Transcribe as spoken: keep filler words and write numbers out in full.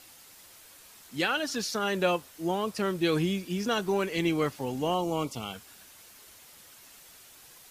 Giannis has signed up long-term deal. He he's not going anywhere for a long, long time.